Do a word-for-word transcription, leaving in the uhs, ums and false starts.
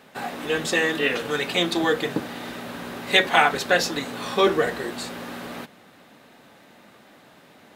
You know what I'm saying? Yeah. When it came to working hip hop, especially hood records,